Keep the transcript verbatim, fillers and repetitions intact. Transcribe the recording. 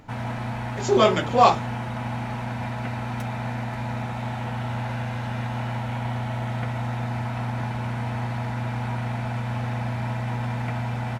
It's eleven o'clock.